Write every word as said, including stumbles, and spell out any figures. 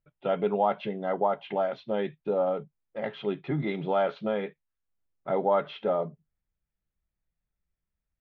So I've been watching. I watched last night. Uh, actually, two games last night. I watched uh,